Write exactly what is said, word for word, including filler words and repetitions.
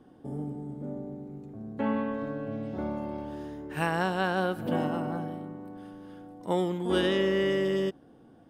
Have thine own way.